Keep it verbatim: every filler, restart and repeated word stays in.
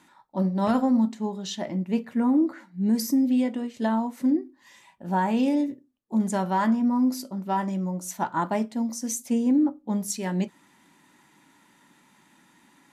und neuromotorische Entwicklung müssen wir durchlaufen, weil unser Wahrnehmungs- und Wahrnehmungsverarbeitungssystem uns ja mit